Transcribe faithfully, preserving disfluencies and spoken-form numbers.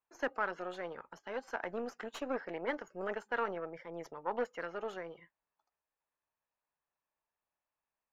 Конструкция по разоружению остается одним из ключевых элементов многостороннего механизма в области разоружения.